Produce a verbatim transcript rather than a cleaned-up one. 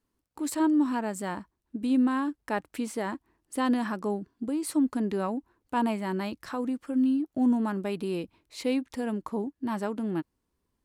कुषाण महाराजा बीमा कादफीसआ जानो हागौ बै समखोन्दोआव बानायजानाय खाउरिफोरनि अनुमान बायदियै शैव धोरोमखौ नाजावदोंमोन।